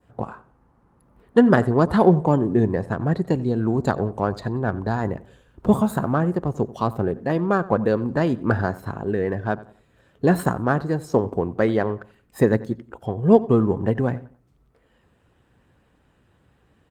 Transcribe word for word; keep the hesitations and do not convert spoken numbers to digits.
กว่านั่นหมายถึงว่าถ้าองค์กรอื่นๆเนี่ยสามารถที่จะเรียนรู้จากองค์กรชั้นนำได้เนี่ยพวกเขาสามารถที่จะประสบความสำเร็จได้มากกว่าเดิมได้อีกมหาศาลเลยนะครับและสามารถที่จะส่งผลไปยังเศรษฐกิจของโลกโดยรวมได้ด้วย